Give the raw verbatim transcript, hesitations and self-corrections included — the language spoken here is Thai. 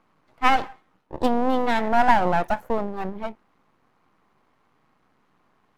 ถ้าอิงมีงานเมื่อไหร่เราจะคืนเงินให้